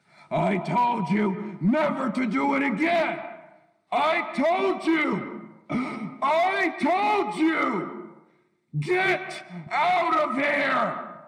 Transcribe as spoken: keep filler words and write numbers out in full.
I told you never to do it again! I told you! I told you! Get out of here!